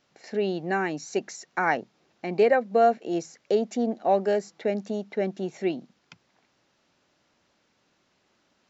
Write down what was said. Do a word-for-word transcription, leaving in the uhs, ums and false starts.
three nine six I and date of birth is eighteen August twenty twenty-three.